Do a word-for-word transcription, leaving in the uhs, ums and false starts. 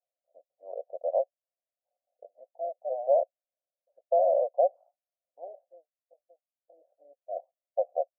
sociaux, et cetera. Et du coup, pour moi, c'est pas contre, ni si, ni si pour, franchement.